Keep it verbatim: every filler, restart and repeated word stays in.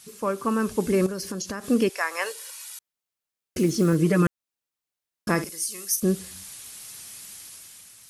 vollkommen problemlos vonstatten gegangen. Wirklich immer wieder mal die Frage des Jüngsten.